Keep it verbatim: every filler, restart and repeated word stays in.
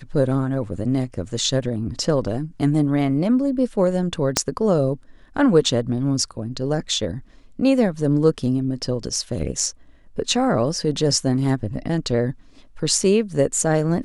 to put on over the neck of the shuddering Matilda, and then ran nimbly before them towards the globe on which Edmund was going to lecture, neither of them looking in Matilda's face. But Charles, who just then happened to enter, perceived that silent